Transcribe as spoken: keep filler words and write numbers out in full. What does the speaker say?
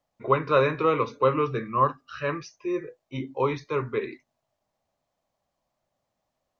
Se encuentra dentro de los pueblos de North Hempstead y Oyster Bay.